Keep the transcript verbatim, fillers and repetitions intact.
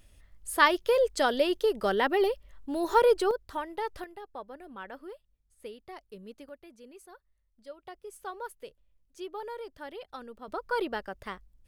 Cycle ଚଲେଇକି ଗଲାବେଳେ ମୁହଁରେ ଯୋଉ ଥଣ୍ଡା ଥଣ୍ଡା ପବନ ମାଡ଼ ହୁଏ, ସେଇଟା ଏମିତି ଗୋଟେ ଜିନିଷ ଯୋଉଟାକି ସମସ୍ତେ ଜୀବନରେ ଥରେ ଅନୁଭବ କରିବା କଥା ।